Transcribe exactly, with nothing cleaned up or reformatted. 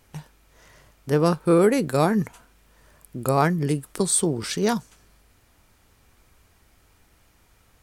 Det var høl i garn. Garn ligger på solsida.